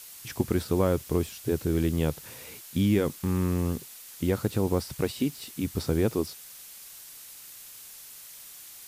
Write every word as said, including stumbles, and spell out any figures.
присылают, просят, что этого или нет. И м- я хотел вас спросить и посоветоваться.